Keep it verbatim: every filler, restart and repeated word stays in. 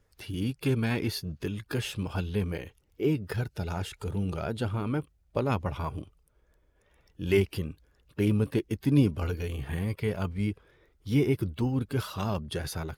تھی کہ میں اس دلکش محلے میں ایک گھر تلاش کروں گا جہاں میں پلا بڑھا ہوں، لیکن قیمتیں اتنی بڑھ گئی ہیں کہ اب یہ ایک دور کے خواب جیسا لگتا ہے۔